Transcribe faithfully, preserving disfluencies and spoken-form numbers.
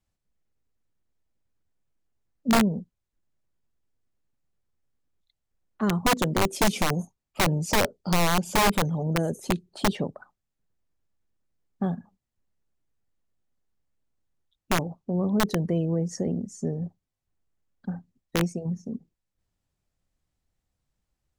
嗯。啊，会准备气球，粉色和色粉红的气气球吧。嗯，有，我们会准备一位摄影师，嗯，随行师。